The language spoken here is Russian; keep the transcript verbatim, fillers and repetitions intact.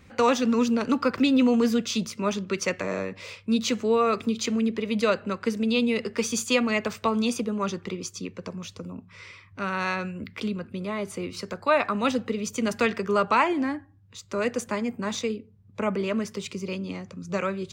тоже нужно, ну, как минимум изучить. Может быть, это ничего ни к чему не приведет, но к изменению экосистемы это вполне себе может привести, потому что, ну, климат меняется и все такое, а может привести настолько глобально, что это станет нашей проблемой с точки зрения там, здоровья